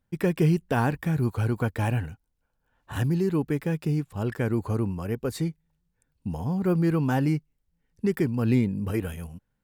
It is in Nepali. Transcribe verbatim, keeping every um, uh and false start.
यिका केही तारका रुखहरूका कारण हामीले रोपेका केही फलका रुखहरू मरेपछि म र मेरो माली निकै मलिन भइरह्यौँ।